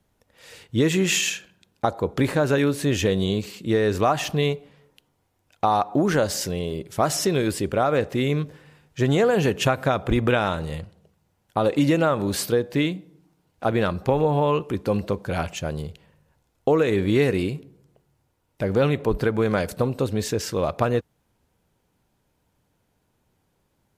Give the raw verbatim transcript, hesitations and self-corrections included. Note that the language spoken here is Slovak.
Ježiš ako prichádzajúci ženích je zvláštny a úžasný, fascinujúci práve tým, že nielenže čaká pri bráne, ale ide nám v ústrety, aby nám pomohol pri tomto kráčaní. Olej viery tak veľmi potrebujeme aj v tomto zmysle slova. Pane,